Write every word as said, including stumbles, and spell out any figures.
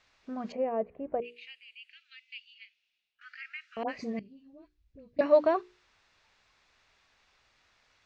मुझे आज की परीक्षा देने का मन नहीं है। अगर मैं पास नहीं हुआ तो क्या होगा?